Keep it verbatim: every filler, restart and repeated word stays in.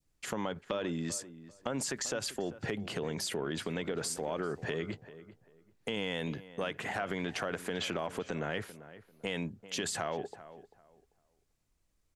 from my buddies unsuccessful pig killing stories when they go to slaughter a pig and like having to try to finish it off with a knife, and just how